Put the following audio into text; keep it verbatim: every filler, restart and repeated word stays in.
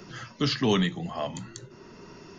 Beschleunigung haben.